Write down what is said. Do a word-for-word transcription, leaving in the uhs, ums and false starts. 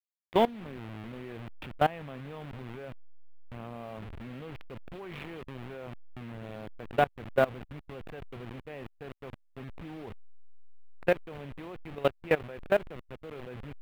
Потом мы читаем о нем уже э, немножко позже, уже э, тогда, когда возникла церковь, возникает церковь в Антиохии. Церковь в Антиохии была первая церковь, которая возникла